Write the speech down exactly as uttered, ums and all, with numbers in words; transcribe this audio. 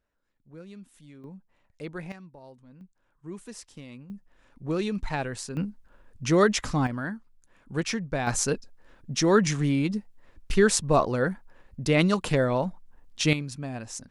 William Few, Abraham Baldwin, Rufus King, William Patterson, George Clymer, Richard Bassett, George Reed, Pierce Butler, Daniel Carroll, James Madison.